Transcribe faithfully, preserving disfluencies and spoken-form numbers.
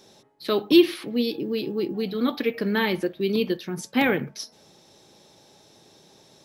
So if we, we, we, we do not recognize that we need a transparent